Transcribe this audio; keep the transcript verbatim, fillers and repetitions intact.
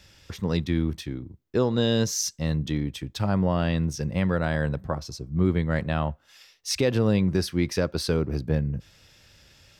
Personally, due to illness and due to timelines, and Amber and I are in the process of moving right now. Scheduling this week's episode has been